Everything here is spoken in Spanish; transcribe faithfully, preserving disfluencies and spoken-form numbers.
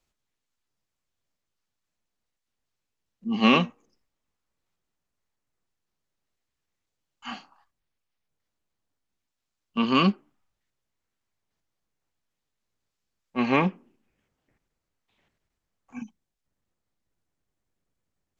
Ujú. Ujú. Ujú.